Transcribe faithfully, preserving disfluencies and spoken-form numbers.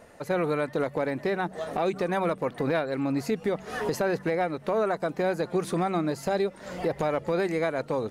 Hacerlo durante la cuarentena, hoy tenemos la oportunidad, el municipio está desplegando todas las cantidades de recursos humanos necesarios para poder llegar a todos.